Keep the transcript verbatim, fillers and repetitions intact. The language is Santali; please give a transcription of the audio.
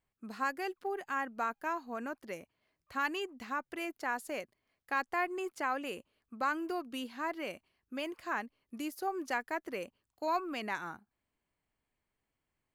ᱵᱷᱟᱜᱚᱞᱯᱩᱨ ᱟᱨ ᱵᱟᱸᱠᱟ ᱦᱚᱱᱚᱛ ᱨᱮ ᱛᱷᱟᱹᱱᱤᱛ ᱫᱷᱟᱯ ᱨᱮ ᱪᱟᱥᱮᱫ ᱠᱟᱛᱟᱨᱱᱤ ᱪᱟᱣᱞᱮ ᱵᱟᱝ ᱫᱚ ᱵᱤᱦᱟᱨ ᱨᱮ ᱢᱮᱱᱠᱷᱟᱱ ᱫᱤᱥᱚᱢ ᱡᱟᱠᱟᱛ ᱨᱮ ᱠᱚᱢ ᱢᱮᱱᱟᱜᱼᱟ ᱾